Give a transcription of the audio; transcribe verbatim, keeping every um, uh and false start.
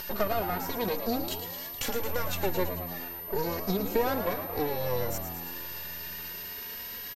Bu kadar varsa bile ilk türevinden çıkacak e, infial ve e,